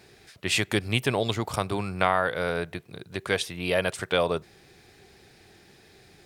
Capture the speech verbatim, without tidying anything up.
Dus je kunt niet een onderzoek gaan doen naar uh, de, de kwestie die jij net vertelde.